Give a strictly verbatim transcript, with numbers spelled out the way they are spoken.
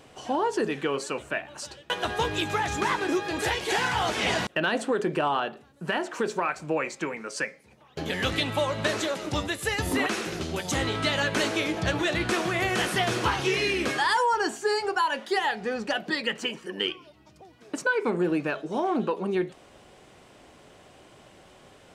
pause it, it goes so fast. The funky fresh rabbit who can take care of you. And I swear to God, that's Chris Rock's voice doing the singing. You're looking for adventure? Well, this is it. With Jenny, Deadeye, Blinky, and Willie to win. I said, Mikey! I want to sing about a character who's got bigger teeth than me. It's not even really that long, but when you're